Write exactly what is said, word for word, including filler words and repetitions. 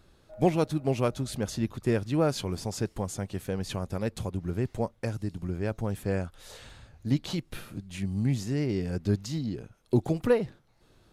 Bonjour à toutes, bonjour à tous, merci d'écouter R D W A sur le cent sept point cinq F M et sur internet w w w point r d w a point f r. L'équipe du musée de Die au complet.